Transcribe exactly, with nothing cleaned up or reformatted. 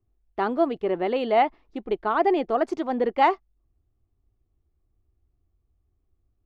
தங்கம் விக்கிற விலையில இப்படி காதணிய தொலைச்சிட்டு வந்திருக்க.